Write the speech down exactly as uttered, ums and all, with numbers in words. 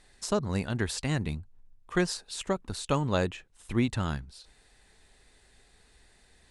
Suddenly understanding, Chris struck the stone ledge three times.